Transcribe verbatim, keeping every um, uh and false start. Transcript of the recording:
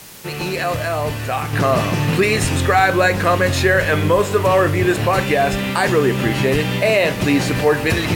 E L L dot com. Please subscribe, like, comment, share, and most of all, review this podcast. I'd really appreciate it. And please support Vintage